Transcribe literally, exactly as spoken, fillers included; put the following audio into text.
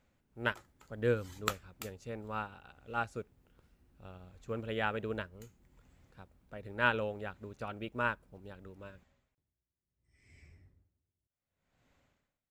หนักกว่าเดิมด้วยครับอย่างเช่นว่าล่าสุดชวนภรรยาไปดูหนังครับไปถึงหน้าโรงอยากดูจอห์นวิกมากผมอยากดูมาก